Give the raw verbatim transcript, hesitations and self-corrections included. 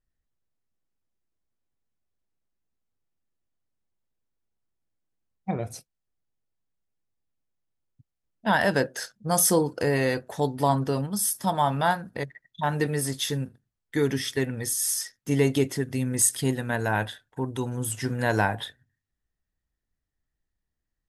Evet. Ya evet, nasıl e, kodlandığımız tamamen e, kendimiz için görüşlerimiz, dile getirdiğimiz kelimeler, kurduğumuz cümleler.